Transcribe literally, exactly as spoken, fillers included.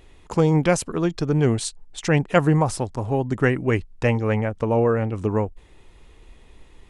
Clinging desperately to the noose, strained every muscle to hold the great weight dangling at the lower end of the rope.